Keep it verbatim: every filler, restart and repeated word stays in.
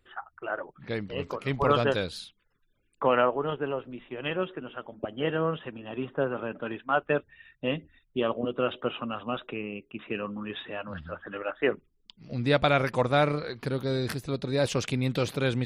claro. Qué, import- eh, qué importante de, es. Con algunos de los misioneros que nos acompañaron, seminaristas de Redentoris Mater, eh, y algunas otras personas más que quisieron unirse a nuestra uh-huh. celebración. Un día para recordar, creo que dijiste el otro día, esos quinientos tres